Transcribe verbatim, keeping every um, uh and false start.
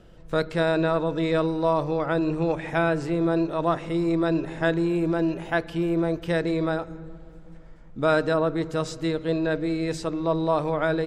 فكان رضي الله عنه حازما رحيما حليما حكيما كريما، بادر بتصديق النبي صلى الله عليه